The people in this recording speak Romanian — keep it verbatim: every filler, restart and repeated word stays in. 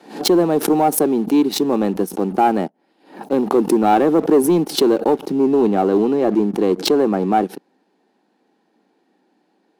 cele mai frumoase amintiri și momente spontane. În continuare vă prezint cele opt minuni ale unuia dintre cele mai mari